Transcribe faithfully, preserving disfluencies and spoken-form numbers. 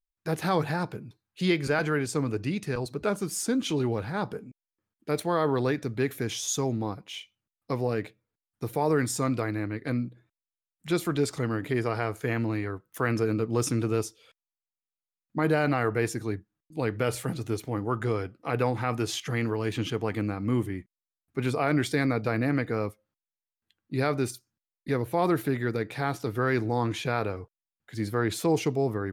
that's how it happened. He exaggerated some of the details, but that's essentially what happened. That's where I relate to Big Fish so much, of like the father and son dynamic. And just for disclaimer, in case I have family or friends that end up listening to this, my dad and I are basically like best friends at this point. We're good. I don't have this strained relationship like in that movie, but just I understand that dynamic of you have this, you have a father figure that casts a very long shadow because he's very sociable, very